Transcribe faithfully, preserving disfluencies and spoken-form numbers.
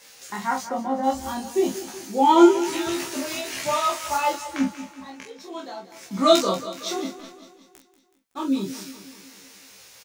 I have some others and see. One, two, three, four, five, six. And each one that grows up, show it. Not me.